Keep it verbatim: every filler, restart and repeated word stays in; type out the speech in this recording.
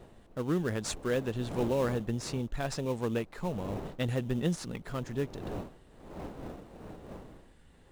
A rumor had spread that his volor had been seen passing over Lake Como and had been instantly contradicted.